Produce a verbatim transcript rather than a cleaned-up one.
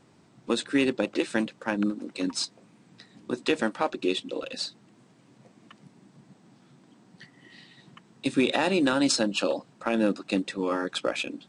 was created by different prime movements with different propagation delays. If we add a non-essential prime implicant to our expression,